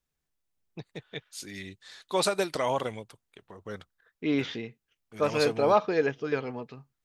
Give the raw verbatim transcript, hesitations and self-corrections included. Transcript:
Sí, cosas del trabajo remoto, que pues bueno, Y sí, cosas tenemos del hemos, trabajo y del estudio remoto.